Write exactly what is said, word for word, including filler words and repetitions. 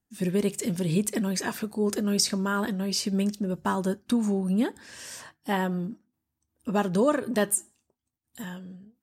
verwerkt en verhit en nog eens afgekoeld en nog eens gemalen en nog eens gemengd met bepaalde toevoegingen. Um, waardoor dat um,